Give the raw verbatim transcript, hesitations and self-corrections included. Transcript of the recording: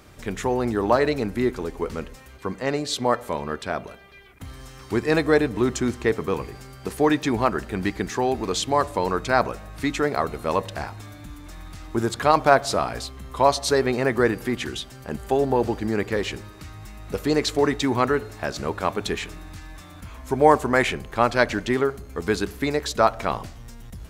controlling your lighting and vehicle equipment from any smartphone or tablet. With integrated Bluetooth capability, the forty-two hundred can be controlled with a smartphone or tablet featuring our developed app. With its compact size, cost-saving integrated features, and full mobile communication, the Fenix forty-two hundred has no competition. For more information, contact your dealer or visit Fenix dot com.